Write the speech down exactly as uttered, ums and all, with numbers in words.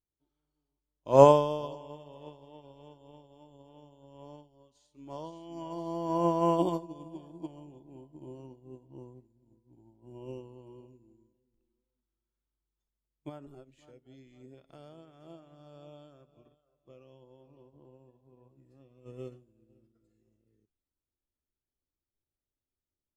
آسمان من هم شبیه ابر برایم